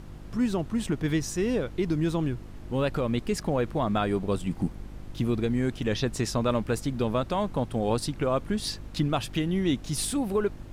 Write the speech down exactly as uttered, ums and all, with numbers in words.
plus en plus le P V C est de mieux en mieux. Bon d'accord, mais qu'est-ce qu'on répond à Mario Bros du coup ? Qu'il vaudrait mieux qu'il achète ses sandales en plastique dans vingt ans quand on recyclera plus ? Qu'il marche pieds nus et qu'il s'ouvre le...